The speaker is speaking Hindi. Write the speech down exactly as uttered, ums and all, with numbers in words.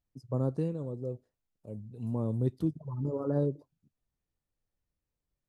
बनाते हैं ना, मतलब अ, म- मृत्यु जब आने वाला है।